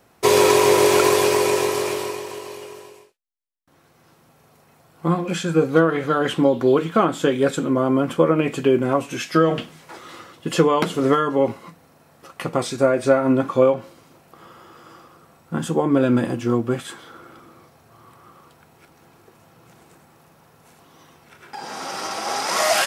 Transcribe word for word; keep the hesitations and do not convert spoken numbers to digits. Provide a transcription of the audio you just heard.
Well, this is a very, very small board. You can't see it yet at the moment. What I need to do now is just drill the two holes for the variable capacitors and the coil. That's a one millimeter drill bit.